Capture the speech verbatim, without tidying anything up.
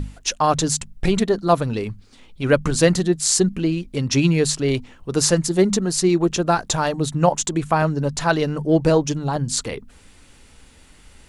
Each artist painted it lovingly. He represented it simply, ingeniously, with a sense of intimacy which at that time was not to be found in Italian or Belgian landscape.